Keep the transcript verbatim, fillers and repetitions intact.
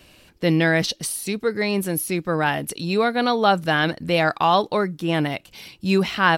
The Nourish Super Greens and Super Reds. You are going to love them. They are all organic. You have